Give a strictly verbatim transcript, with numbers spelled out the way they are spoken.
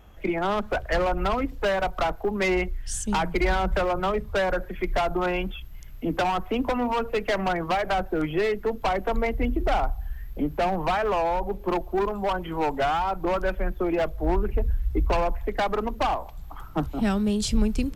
A criança, ela não espera para comer. Sim. A criança, ela não espera se ficar doente. Então, assim como você que é mãe vai dar seu jeito, o pai também tem que dar. Então, vai logo, procura um bom advogado ou a defensoria pública e coloca esse cabra no pau. Realmente muito importante.